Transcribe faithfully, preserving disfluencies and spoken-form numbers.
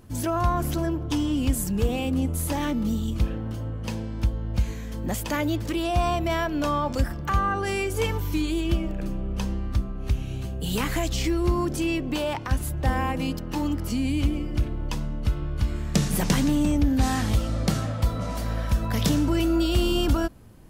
Взрослым и изменится мир. Настанет время новых Аллы Земфир. И я хочу тебе оставить пунктир. Запоминай, каким бы ни был.